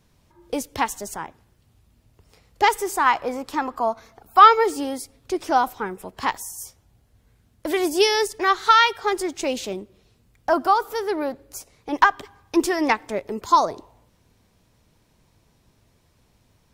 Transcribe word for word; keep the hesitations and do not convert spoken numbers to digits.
is pesticide. Pesticide is a chemical that farmers use to kill off harmful pests. If it is used in a high concentration, it will go through the roots and up into the nectar and pollen.